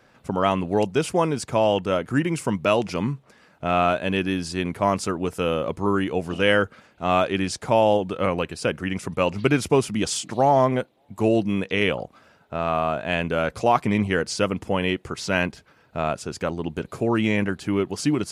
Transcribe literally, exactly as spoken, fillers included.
from around the world. This one is called uh, Greetings from Belgium, uh, and it is in concert with a, a brewery over there. Uh, it is called, uh, like I said, Greetings from Belgium, but it is supposed to be a strong golden ale. Uh, and uh, clocking in here at seven point eight percent. Uh, it says it's got a little bit of coriander to it. We'll see what it's